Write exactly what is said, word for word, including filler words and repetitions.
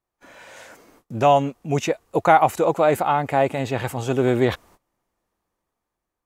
Dan moet je elkaar af en toe ook wel even aankijken en zeggen van zullen we weer